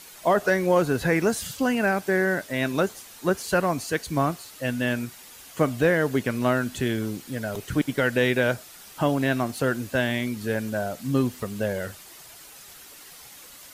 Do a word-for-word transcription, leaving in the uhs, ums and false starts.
our thing was is, hey, let's fling it out there and let's let's set on six months, and then from there we can learn to, you know, tweak our data, hone in on certain things, and uh, move from there.